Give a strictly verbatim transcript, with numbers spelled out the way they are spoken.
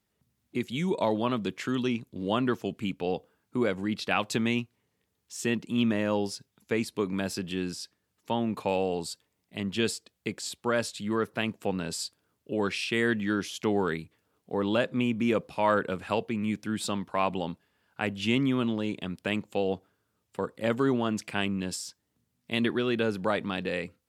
If you are one of the truly wonderful people who have reached out to me, sent emails, Facebook messages, phone calls, and just expressed your thankfulness or shared your story or let me be a part of helping you through some problem, I genuinely am thankful for everyone's kindness, and it really does brighten my day.